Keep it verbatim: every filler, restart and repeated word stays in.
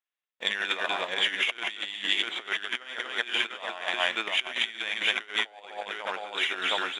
in your design, as you should be. So if you're doing a condition design, you should be using good quality resistors